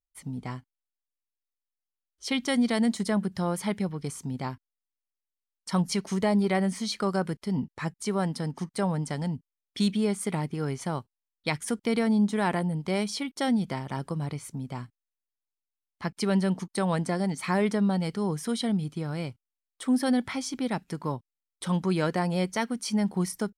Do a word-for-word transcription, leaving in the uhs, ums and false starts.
있습니다. 실전이라는 주장부터 살펴보겠습니다. 정치 구단이라는 수식어가 붙은 박지원 전 국정원장은 비비에스 라디오에서 약속 대련인 줄 알았는데 실전이다라고 말했습니다. 박지원 전 국정원장은 사흘 전만 해도 소셜미디어에 총선을 팔십 일 앞두고 정부 여당에 짜고 치는 고스톱